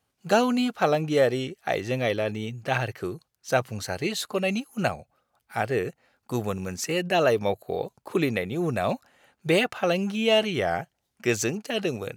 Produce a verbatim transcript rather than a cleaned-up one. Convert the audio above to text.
गावनि फालांगियारि आइजें-आइलानि दाहारखौ जाफुंसारै सुख'नायनि उनाव आरो गुबुन मोनसे दालाय-मावख' खुलिनायनि उनाव बे फालांगियारिया गोजों जादोंमोन।